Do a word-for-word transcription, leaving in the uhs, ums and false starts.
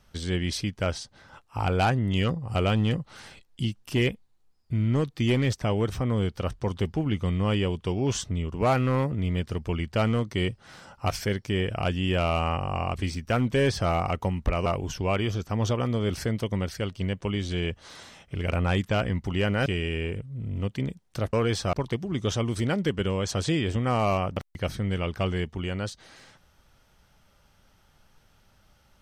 de visitas al año, al año, y que no tiene, está huérfano de transporte público. No hay autobús ni urbano ni metropolitano que acerque allí a, a visitantes, a, a compradores, a usuarios. Estamos hablando del centro comercial Kinépolis de El Granaíta en Puliana, que no tiene transportes a transporte público. Es alucinante, pero es así. Es una aplicación del alcalde de Pulianas.